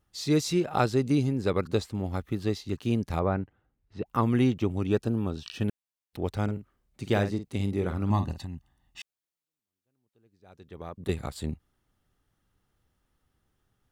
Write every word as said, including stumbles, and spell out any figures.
سیٲسی آزٲدی ہٕنٛدۍ زبردست محٲفظ ٲسۍ یقین تھاوان زِ عملی جمہوٗرِیَتن منٛز چھِنہٕ وۄتھان تِکیٛازِ تِہنٛدِ رہنُما گژھَن شرعیَن منگن مُتعلِق زِیٛادٕ جواب دہ آسٕنۍ۔